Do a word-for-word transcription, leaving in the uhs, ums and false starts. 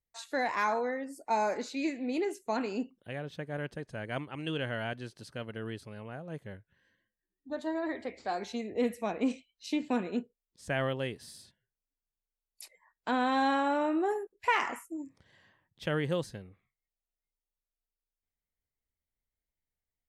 for hours. Uh, she Mina's funny. I gotta check out her TikTok. I'm I'm new to her. I just discovered her recently. I'm like, I like her. But check out her TikTok. She it's funny. She's funny. Sarah Lace. Um, pass. Cherry Hilson.